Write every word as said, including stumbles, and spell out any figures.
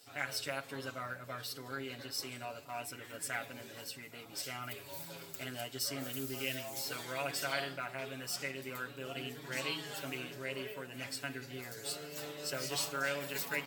past chapters of our of our story and just seeing all the positive that's happened in the history of Daviess County, and uh, just seeing the new beginnings. So we're all excited about having this state-of-the-art building ready. It's going to be ready for the next hundred years. So just thrilled, just great.